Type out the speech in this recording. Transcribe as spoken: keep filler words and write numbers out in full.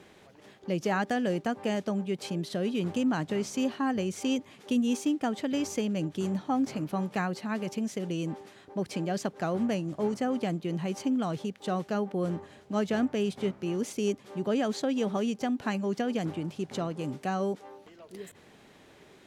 嚟自阿德雷德嘅洞穴潛水員兼麻醉師哈里斯建議先救出呢四名健康情況較差嘅青少年。目前有十九名澳洲人員喺清萊協助救援。外長貝雪表示，如果有需要可以增派澳洲人員協助營救。